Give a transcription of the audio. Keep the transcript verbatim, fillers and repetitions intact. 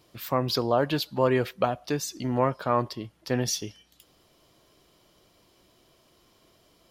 It forms the largest body of Baptists in Moore County, Tennessee.